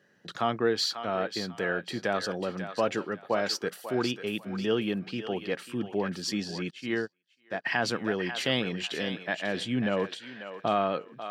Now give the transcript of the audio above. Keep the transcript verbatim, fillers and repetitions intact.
Congress uh, in their two thousand eleven budget request that forty-eight million people get foodborne diseases each year. That hasn't really changed. And as you note, uh,